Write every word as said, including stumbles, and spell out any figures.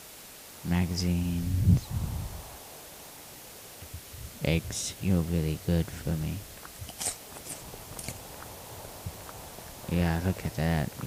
magazines, eggs. You're really good for me. Yeah, look at that.